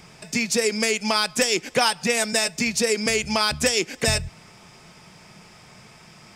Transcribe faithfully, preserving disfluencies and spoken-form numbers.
D J made my day. Goddamn, that D J made my day. That